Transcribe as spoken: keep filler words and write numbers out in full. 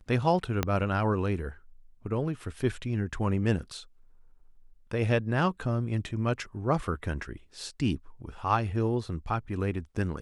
They halted about an hour later, but only for fifteen or twenty minutes. They had now come into much rougher country, steep, with high hills and populated thinly.